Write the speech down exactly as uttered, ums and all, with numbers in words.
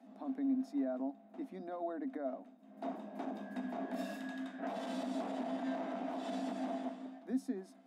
pumping in Seattle if you know where to go. This is